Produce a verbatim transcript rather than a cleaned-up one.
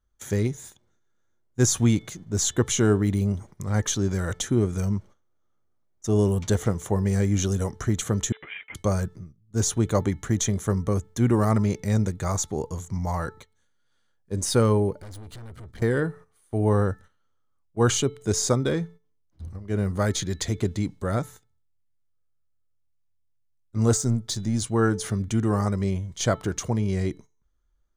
faith. This week, the scripture reading, actually there are two of them. It's a little different for me. I usually don't preach from two, but this week I'll be preaching from both Deuteronomy and the Gospel of Mark. And so as we kind of prepare for worship this Sunday, I'm going to invite you to take a deep breath and listen to these words from Deuteronomy chapter twenty-eight,